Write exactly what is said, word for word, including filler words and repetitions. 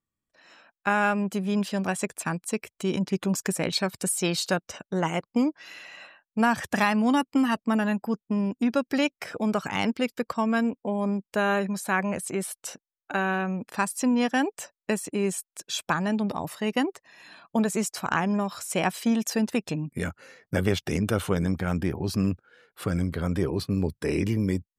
ähm, die Wien vierunddreißig zwanzig, die Entwicklungsgesellschaft der Seestadt, leiten. Nach drei Monaten hat man einen guten Überblick und auch Einblick bekommen und äh, ich muss sagen, es ist ähm, faszinierend, es ist spannend und aufregend und es ist vor allem noch sehr viel zu entwickeln. Ja, na, wir stehen da vor einem grandiosen, vor einem grandiosen Modell mit